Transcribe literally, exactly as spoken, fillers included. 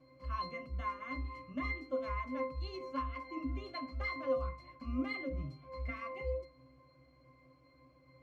Kaganda, narito na nag-isa at hindi nagdadalawa. Melody, Kaganda.